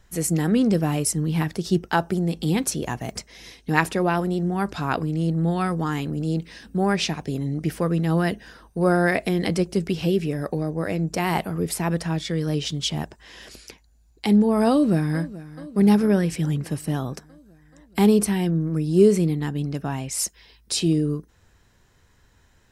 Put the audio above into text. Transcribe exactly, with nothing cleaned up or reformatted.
this numbing device, and we have to keep upping the ante of it. You know, after a while, we need more pot, we need more wine, we need more shopping, and before we know it, we're in addictive behavior, or we're in debt, or we've sabotaged a relationship. And moreover, we're never really feeling fulfilled. Anytime we're using a numbing device to